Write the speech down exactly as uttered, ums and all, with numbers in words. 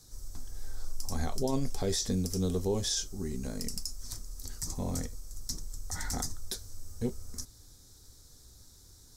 Hi-hat one, paste in the vanilla voice, rename. Hi-hat. Yep.